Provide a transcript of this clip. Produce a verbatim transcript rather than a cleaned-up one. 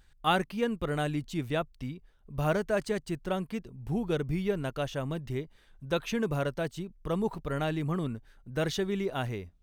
Archaean प्रणालीची व्याप्ती भारताच्या चित्रांकित भूगर्भीय नकाशामध्ये दक्षिण भारताची प्रमुख प्रणाली म्हणून दर्शविली आहे.